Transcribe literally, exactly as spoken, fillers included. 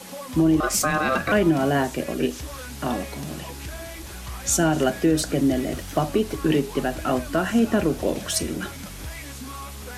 Monille saarella ainoa lääke oli alkoholi. Saarella työskennelleet papit yrittivät auttaa heitä rukouksilla.